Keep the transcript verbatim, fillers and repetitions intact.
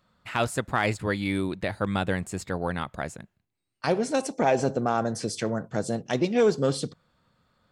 How surprised were you that her mother and sister were not present? I was not surprised that the mom and sister weren't present. I think I was most surprised